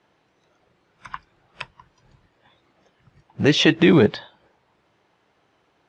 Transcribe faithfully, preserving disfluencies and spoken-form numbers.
This should do it.